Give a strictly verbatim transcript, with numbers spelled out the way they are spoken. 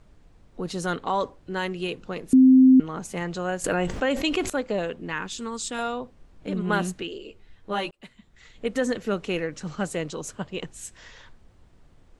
which is on Alt ninety-eight point six in Los Angeles. And I, but I think it's like a national show. It mm-hmm. must be. Like, it doesn't feel catered to Los Angeles audience.